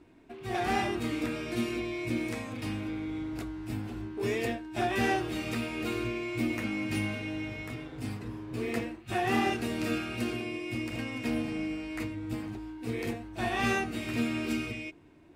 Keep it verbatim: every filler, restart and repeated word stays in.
Early. We're early. We're early. We're early.